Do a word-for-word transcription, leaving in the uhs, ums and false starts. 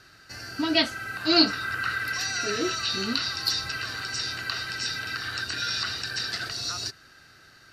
Come on, guys. Mm. Mm-hmm.